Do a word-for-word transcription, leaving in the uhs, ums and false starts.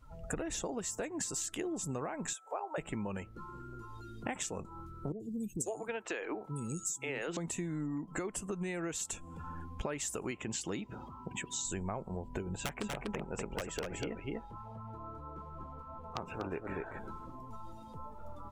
Look at this, all these things, the skills and the ranks, well making money. Excellent. What we're going to do, what we're going to do is, is going to go to the nearest place that we can sleep, which we'll zoom out and we'll do in a second. I think there's a place over here. Let's have a look.